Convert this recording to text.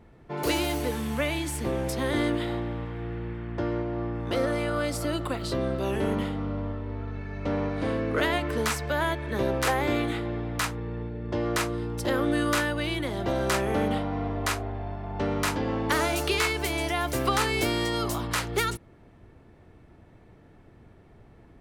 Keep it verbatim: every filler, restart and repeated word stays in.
We've been racing time, million ways to crash and burn, reckless but not blind. Tell me why we never learn. I give it up for you now.